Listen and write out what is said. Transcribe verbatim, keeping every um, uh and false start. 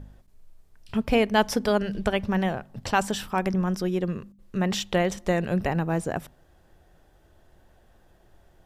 Okay, dazu drin direkt meine klassische Frage, die man so jedem Mensch stellt, der in irgendeiner Weise erfolgreich